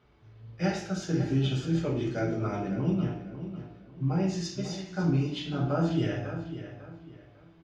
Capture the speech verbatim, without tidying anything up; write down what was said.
Esta cerveja foi fabricada na Alemanha, mais especificamente na Baviera.